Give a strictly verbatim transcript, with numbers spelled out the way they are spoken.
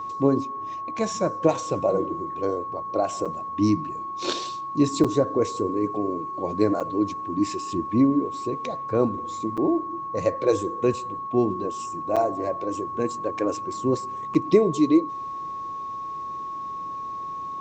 Muito. É que essa Praça Barão do Rio Branco, a Praça da Bíblia, isso eu já questionei com o coordenador de Polícia Civil, e eu sei que a Câmara, o senhor é representante do povo dessa cidade, é representante daquelas pessoas que têm o direito